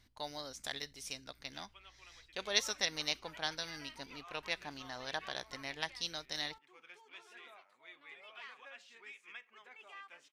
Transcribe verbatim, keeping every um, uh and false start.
cómodo estarles diciendo que no. Yo por eso terminé comprándome mi, mi propia caminadora para tenerla aquí, no tener